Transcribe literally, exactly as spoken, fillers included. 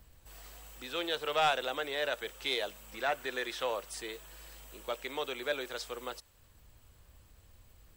Bisogna trovare la maniera perché, al di là delle risorse, in qualche modo il livello di trasformazione